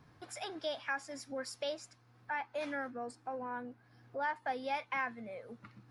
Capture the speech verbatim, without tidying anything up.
Gates and gatehouses were spaced at intervals along Lafayette Avenue.